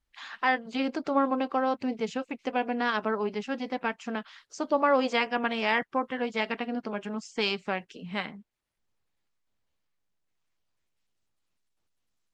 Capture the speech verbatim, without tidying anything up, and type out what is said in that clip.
আর যেহেতু তোমার মনে করো তুমি দেশেও ফিরতে পারবে না, আবার ওই দেশেও যেতে পারছো না, তো তোমার ওই জায়গা মানে এয়ারপোর্টের ওই জায়গাটা কিন্তু তোমার জন্য সেফ আর কি। হ্যাঁ।